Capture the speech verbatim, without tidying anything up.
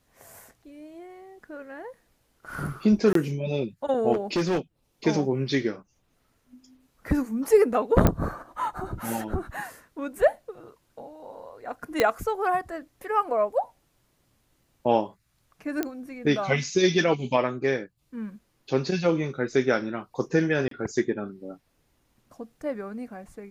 예, 그래? 힌트를 주면은 어, 어 계속 계속 어. 움직여. 계속 움직인다고? 어. 뭐지? 어, 야, 근데 약속을 할 때 필요한 거라고? 어. 계속 근데 이 움직인다. 갈색이라고 말한 게 음. 전체적인 갈색이 아니라 겉에 면이 갈색이라는 거야. 겉에 면이 갈색.